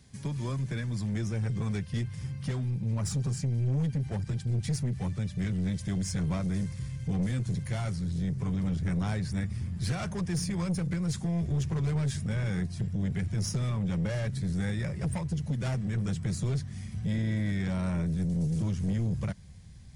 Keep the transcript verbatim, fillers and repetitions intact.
Todo ano teremos um Mesa Redonda aqui, que é um, um assunto assim muito importante, muitíssimo importante mesmo. A gente tem observado aí o aumento de casos de problemas renais, né? Já aconteciam antes apenas com os problemas, né? Tipo hipertensão, diabetes, né? E a, e a falta de cuidado mesmo das pessoas. E a, de dois mil para